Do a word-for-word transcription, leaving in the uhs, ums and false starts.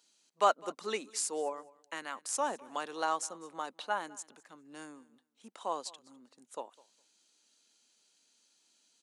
But the police or an outsider might allow some of my plans to become known. He paused a moment in thought.